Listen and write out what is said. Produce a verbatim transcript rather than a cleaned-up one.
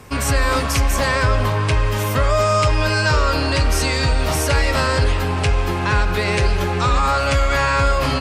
Town to town, from London to Taiwan, I've been all around.